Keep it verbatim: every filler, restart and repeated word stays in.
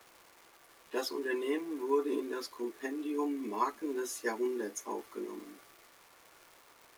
Das Unternehmen wurde in das Kompendium Marken des Jahrhunderts aufgenommen.